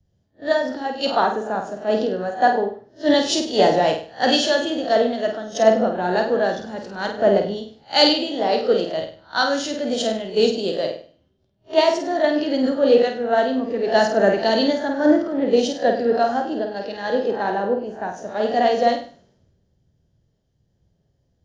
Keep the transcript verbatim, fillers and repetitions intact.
राजघाट के पास साफ सफाई की व्यवस्था को सुनिश्चित किया जाए। अधिशासी अधिकारी नगर पंचायत भबराला को राजघाट मार्ग पर लगी एलईडी लाइट को लेकर आवश्यक दिशा निर्देश दिए गए। कैच द रन के बिंदु को लेकर प्रभारी मुख्य विकास पदाधिकारी ने संबंधित को निर्देशित करते हुए कहा कि गंगा किनारे के तालाबों की साफ सफाई कराई जाए।